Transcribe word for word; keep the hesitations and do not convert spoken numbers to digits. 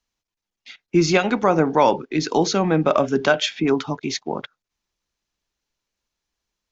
His younger brother Rob is also a member of the Dutch field hockey squad.